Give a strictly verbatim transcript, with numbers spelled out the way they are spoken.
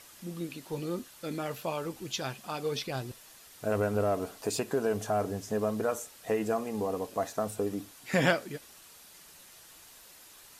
Bugünkü konu Ömer Faruk Uçar. Abi hoş geldin. Merhaba Ender abi. Teşekkür ederim çağırdığın için. Ben biraz heyecanlıyım bu arada, bak baştan söyleyeyim.